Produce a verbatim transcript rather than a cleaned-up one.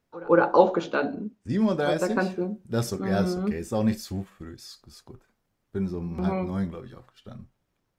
oder aufgestanden. siebenunddreißig? Da das ist okay, mhm. ja, ist okay. Ist auch nicht zu früh, ist, ist gut. Bin so um mhm. halb neun, glaube ich, aufgestanden.